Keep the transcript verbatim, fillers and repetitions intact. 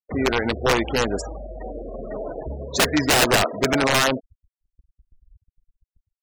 Theater in Emporia, Kansas. Check these guys out. Dividend Line.